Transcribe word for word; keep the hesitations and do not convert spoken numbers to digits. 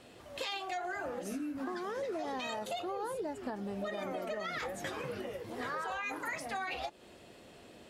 Kangaroos. ¿Cómo andas? ¿Cómo andas, Carmen Miranda? So our first story is